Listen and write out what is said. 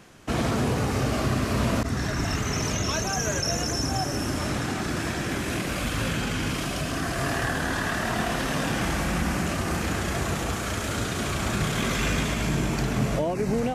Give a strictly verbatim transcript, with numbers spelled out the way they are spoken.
Abi bu ne?